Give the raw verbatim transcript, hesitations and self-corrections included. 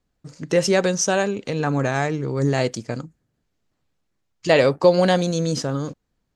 te hacía pensar al- en la moral o en la ética, ¿no? Claro, como una minimiza, ¿no?